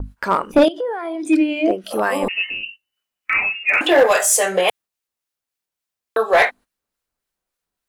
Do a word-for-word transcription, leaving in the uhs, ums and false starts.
com. Thank you, I M D B. Thank you, I M D B. After what Samantha